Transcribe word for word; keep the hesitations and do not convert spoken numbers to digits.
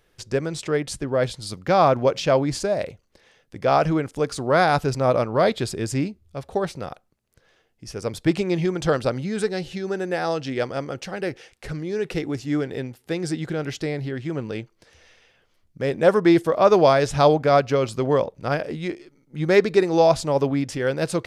This demonstrates the righteousness of God. What shall we say? The God who inflicts wrath is not unrighteous, is he? Of course not. He says, I'm speaking in human terms. I'm using a human analogy. I'm, I'm, I'm trying to communicate with you in, in things that you can understand here humanly. May it never be, for otherwise, how will God judge the world? Now, you, you may be getting lost in all the weeds here, and that's okay.